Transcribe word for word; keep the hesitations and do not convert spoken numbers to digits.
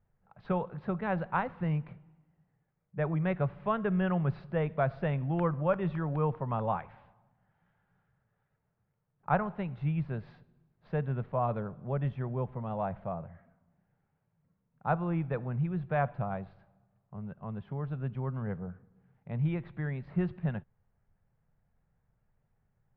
So, so guys, I think that we make a fundamental mistake by saying, Lord, what is your will for my life? I don't think Jesus said to the Father, what is your will for my life, Father? I believe that when he was baptized on the, on the shores of the Jordan River and he experienced his Pentecost,